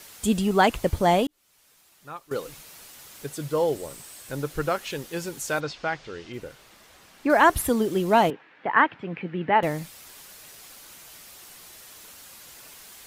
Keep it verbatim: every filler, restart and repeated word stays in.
Did you like the play? Not really. It's a dull one, and the production isn't satisfactory either. You're absolutely right. The acting could be better.